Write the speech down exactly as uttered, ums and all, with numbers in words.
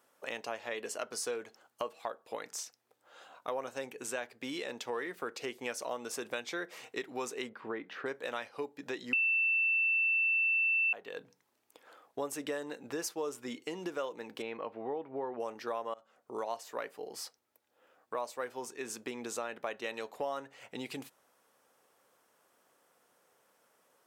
anti-hiatus episode of Heart Points. I want to thank Zach B. and Tori for taking us on this adventure. It was a great trip, and I hope that you I did. Once again, this was the in-development game of World War One drama, Ross Rifles. Ross Rifles is being designed by Daniel Kwan, and you can